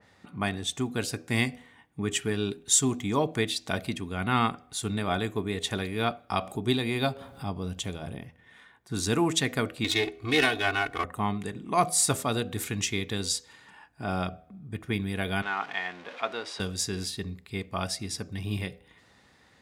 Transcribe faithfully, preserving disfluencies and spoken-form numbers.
Minus two कर सकते हैं, which will suit your pitch, ताकि जो गाना सुनने वाले को भी अच्छा लगेगा, आपको भी लगेगा आप बहुत अच्छा गा रहे हैं। तो ज़रूर चेकआउट कीजिए मेरा गाना dot com. There lots of other differentiators between मेरा गाना एंड अदर सर्विसेज जिनके पास ये सब नहीं है।